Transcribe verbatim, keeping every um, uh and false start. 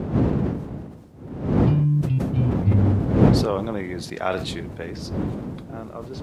So I'm going to use the attitude pace, and I'll just